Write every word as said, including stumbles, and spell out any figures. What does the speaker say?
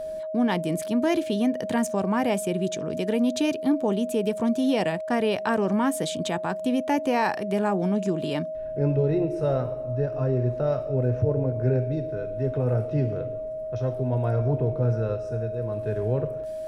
Una din schimbări fiind transformarea serviciului de grăniceri în poliție de frontieră, care ar urma să-și înceapă activitatea de la unu iulie. În dorința de a evita o reformă grăbită, declarativă, așa cum am mai avut ocazia să vedem anterior,